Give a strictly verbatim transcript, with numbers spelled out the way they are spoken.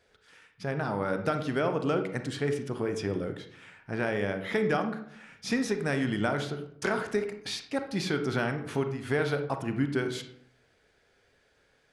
Ik zei, nou, uh, dankjewel, wat leuk. En toen schreef hij toch wel iets heel leuks. Hij zei, uh, geen dank. Sinds ik naar jullie luister, tracht ik sceptischer te zijn voor diverse attributen